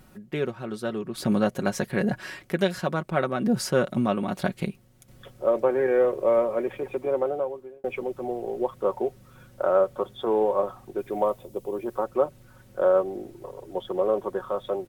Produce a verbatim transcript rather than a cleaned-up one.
ډیرو هلو ځلو وروسته مو دا ترلاسه کړې ده که دغه خبر په اړه باندې اوس معلومات راکړئ. بله علي خیل صاحب ډېره مننه اول د چې موږ ته مو وخت راکړو تر څو د جومات د پروژې په هکله مسلمانانو ته خاصا